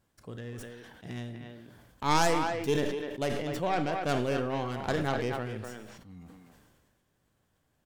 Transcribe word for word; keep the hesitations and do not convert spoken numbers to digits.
school days, and I didn't like until I met them later on. I didn't have gay friends.